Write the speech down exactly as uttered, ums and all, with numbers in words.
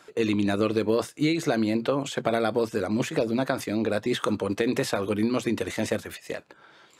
eliminador de voz y aislamiento separa la voz de la música de una canción gratis con potentes algoritmos de inteligencia artificial.